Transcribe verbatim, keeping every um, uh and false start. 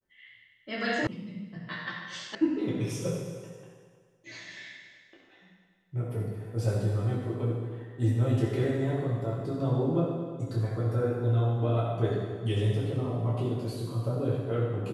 Exacto. No, pero, o sea, yo no me puedo. Y no, y yo que venía a contarte una bomba y tú me cuentas una bomba, pues yo siento que la bomba que yo te estoy contando es peor porque